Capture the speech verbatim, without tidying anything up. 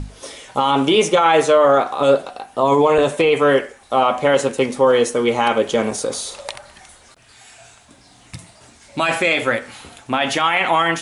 Um, these guys are, uh, are one of the favorite uh, pairs of Tinctorius that we have at Genesis. My favorite, my giant orange